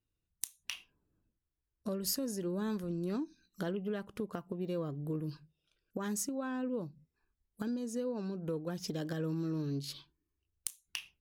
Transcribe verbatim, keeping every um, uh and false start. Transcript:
Olusozi luwanvu nnyo nga lujula kutuuka ku bire waggulu. Wansi waalwo wamezeewo omuddo ogwa kiragala omulungi.